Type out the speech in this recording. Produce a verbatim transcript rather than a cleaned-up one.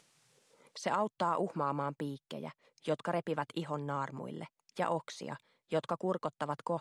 Se auttaa uhmaamaan piikkejä, jotka repivät ihon naarmuille, ja oksia, jotka kurkottavat kohti